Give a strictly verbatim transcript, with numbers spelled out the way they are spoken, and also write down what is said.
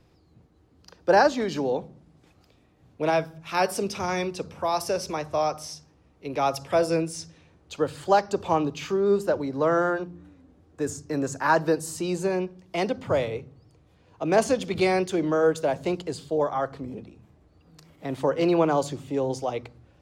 But as usual, when I've had some time to process my thoughts in God's presence, to reflect upon the truths that we learn this in this Advent season, and to pray, a message began to emerge that I think is for our community and for anyone else who feels like